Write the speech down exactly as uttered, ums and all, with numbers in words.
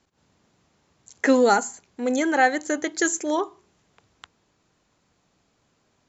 класс мне нравится это число